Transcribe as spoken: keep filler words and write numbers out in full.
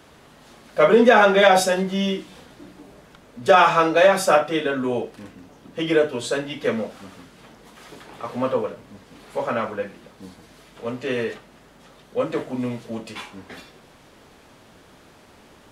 kabrin jahanga ya sanji jahanga ya sate da lo hijira to sanji kemo akuma to wala fo kana bula bi wonte wonte kunun kuti